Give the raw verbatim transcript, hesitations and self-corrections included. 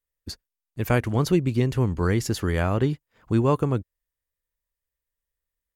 In fact, once we begin to embrace this reality, we welcome a